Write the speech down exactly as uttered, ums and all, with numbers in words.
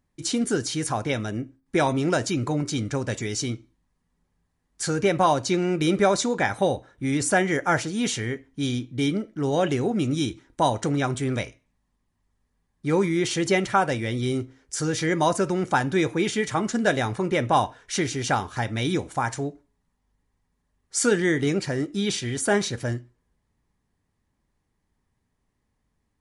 亲自起草电文，表明了进攻锦州的决心。此电报经林彪修改后，于三日二十一时以林、罗、刘名义报中央军委。由于时间差的原因，此时毛泽东反对回师长春的两封电报事实上还没有发出。四日凌晨一时三十分，